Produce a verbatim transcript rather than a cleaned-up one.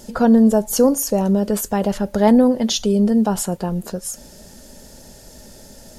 die Kondensationswärme des bei der Verbrennung entstehenden Wasserdampfes.